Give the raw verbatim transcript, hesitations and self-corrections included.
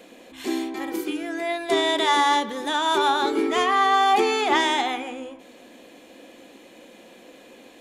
Got a feeling that I belong. I, I